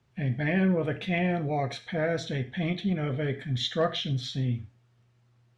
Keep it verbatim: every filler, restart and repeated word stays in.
A man with a can walks past a painting of a construction scene.